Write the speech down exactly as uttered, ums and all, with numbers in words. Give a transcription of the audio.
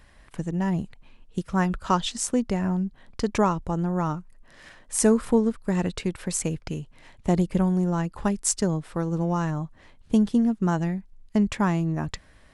For the night, he climbed cautiously down to drop on the rock, so full of gratitude for safety that he could only lie quite still for a little while, thinking of Mother and trying not to